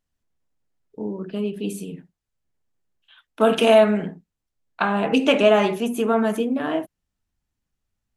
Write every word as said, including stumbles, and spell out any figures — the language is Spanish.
Uh, qué difícil. Porque, mm, a ver, viste que era difícil, vamos a decir, no, es